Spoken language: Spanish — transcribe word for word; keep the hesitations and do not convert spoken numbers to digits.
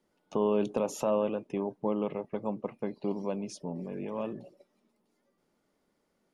Todo el trazado del antiguo pueblo refleja un perfecto urbanismo medieval.